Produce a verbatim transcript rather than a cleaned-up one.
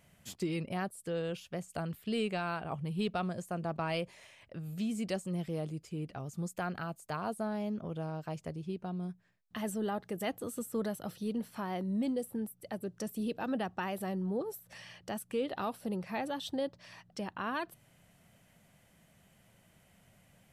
stehen Ärzte, Schwestern, Pfleger, auch eine Hebamme ist dann dabei. Wie sieht das in der Realität aus? Muss da ein Arzt da sein oder reicht da die Hebamme? Also laut Gesetz ist es so, dass auf jeden Fall mindestens, also dass die Hebamme dabei sein muss. Das gilt auch für den Kaiserschnitt. Der Arzt